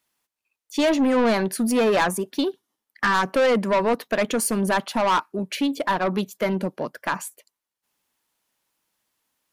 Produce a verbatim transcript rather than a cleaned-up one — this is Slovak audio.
Tiež milujem cudzie jazyky a to je dôvod, prečo som začala učiť a robiť tento podcast.